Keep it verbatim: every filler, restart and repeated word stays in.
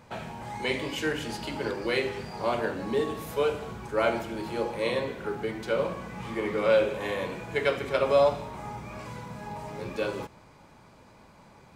Making sure she's keeping her weight on her mid-foot, driving through the heel and her big toe. She's going to go ahead and pick up the kettlebell and deadlift.